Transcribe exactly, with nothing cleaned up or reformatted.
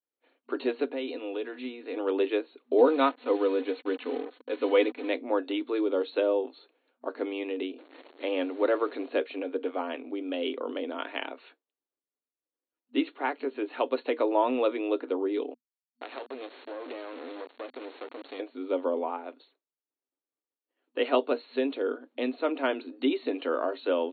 participate in liturgies and religious or not-so-religious rituals as a way to connect more deeply with ourselves, our community, and whatever conception of the divine we may or may not have. These practices help us take a long, loving look at the real by helping us slow down and reflect on the circumstances of our lives. They help us center and sometimes decenter ourselves